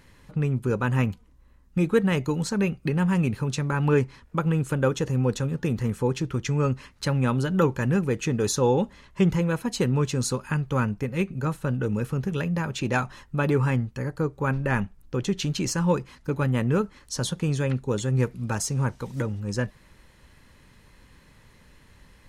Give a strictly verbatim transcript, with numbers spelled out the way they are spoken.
Bắc Ninh vừa ban hành. Nghị quyết này cũng xác định đến năm hai nghìn không trăm ba mươi, Bắc Ninh phấn đấu trở thành một trong những tỉnh, thành phố trực thuộc Trung ương trong nhóm dẫn đầu cả nước về chuyển đổi số, hình thành và phát triển môi trường số an toàn, tiện ích, góp phần đổi mới phương thức lãnh đạo, chỉ đạo và điều hành tại các cơ quan đảng, tổ chức chính trị xã hội, cơ quan nhà nước, sản xuất kinh doanh của doanh nghiệp và sinh hoạt cộng đồng người dân.